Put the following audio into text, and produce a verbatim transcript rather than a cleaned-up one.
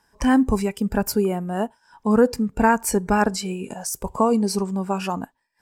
tempo, w jakim pracujemy, o rytm pracy bardziej spokojny, zrównoważony.